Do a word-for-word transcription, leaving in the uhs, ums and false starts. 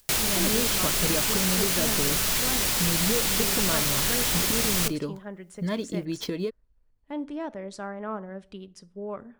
nyamwishwa yakuri muri Elizabeth niryo rikumanywa nk'irindiro nari ibiciro rye and the others are in honor of deeds of war.